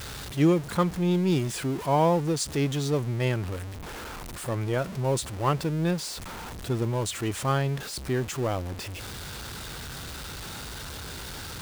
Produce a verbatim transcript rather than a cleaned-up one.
You accompany me through all the stages of manhood, from the utmost wantonness to the most refined spirituality.